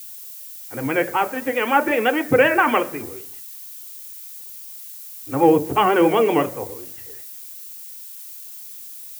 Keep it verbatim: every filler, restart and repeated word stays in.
અને મને ખાતરી છે કે એમાંથી એક નવી પ્રેરણા મળતી હોય છે, નવો ઉત્સાહ અને ઉમંગ મળતો હોય છે.